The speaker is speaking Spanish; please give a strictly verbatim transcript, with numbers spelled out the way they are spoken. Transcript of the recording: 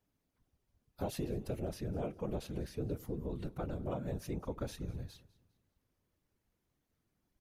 Ha sido internacional con la Selección de fútbol de Panamá en cinco ocasiones.